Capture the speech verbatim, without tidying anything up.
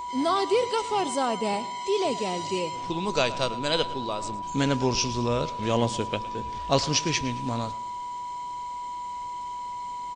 Nadir Qafarzadə dilə gəldi. Pulumu qaytarın, mənə də pul lazım. Mənə borcludular, yalan söhbətdir. altmış beş min manat.